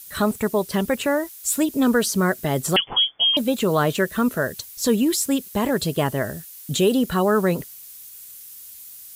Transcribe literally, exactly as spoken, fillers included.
Comfortable temperature? Sleep Number smart beds let you individualize your comfort so you sleep better together. J D Power ranked